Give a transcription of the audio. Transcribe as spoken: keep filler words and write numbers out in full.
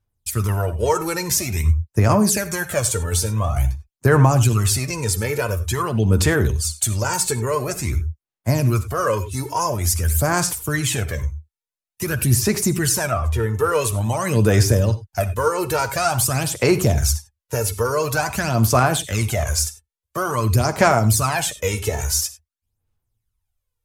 For their award-winning seating, they always have their customers in mind. Their modular seating is made out of durable materials to last and grow with you. And with Burrow, you always get fast, free shipping. Get up to sixty percent off during Burrow's Memorial Day sale at burrow.com slash ACAST. That's burrow.com slash ACAST. burrow.com slash ACAST.